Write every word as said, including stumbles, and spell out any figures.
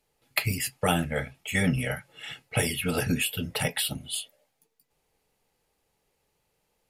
Keith Browner, Junior plays with the Houston Texans.